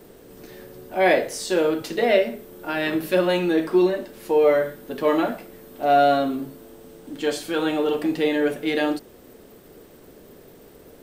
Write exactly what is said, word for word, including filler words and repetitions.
Alright, so today I am filling the coolant for the Tormach. Um, just filling a little container with eight ounce